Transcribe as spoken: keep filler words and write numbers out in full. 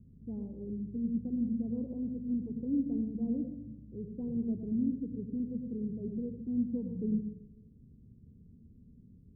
O sea, el principal indicador, once punto treinta unidades, está en cuatro mil setecientos treinta y tres punto veinte.